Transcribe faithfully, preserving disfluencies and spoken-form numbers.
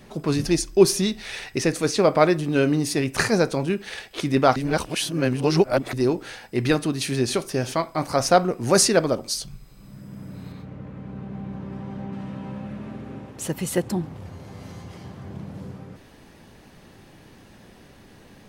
compositrice aussi, et cette fois-ci on va parler d'une mini-série très attendue qui débarque même bonjour à vidéo et bientôt diffusée sur T F un, Intraçable. Voici la bande-annonce. Ça fait sept ans.